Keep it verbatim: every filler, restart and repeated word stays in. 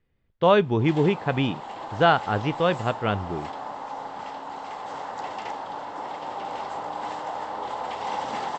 তই বহি বহি খাবি যা আজি তই ভাত ৰান্ধগৈ